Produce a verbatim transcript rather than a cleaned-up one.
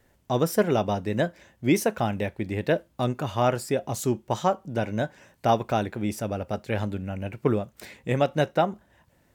අවසර ලබා දෙන වීසා කාණ්ඩයක් විදිහට අංක හාරසිය අසූ පහ දරන తాවකාලික වීසා බලපත්‍රය හඳුන්වන්නට පුළුවන්. එහෙමත් නැත්නම්